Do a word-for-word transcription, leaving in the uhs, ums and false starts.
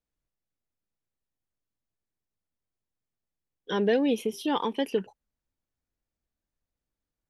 Ah ben oui, c'est sûr. En fait, le